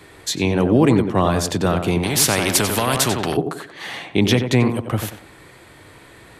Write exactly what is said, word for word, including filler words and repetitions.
in awarding the prize to Dark Emu say it's a vital book, injecting a prof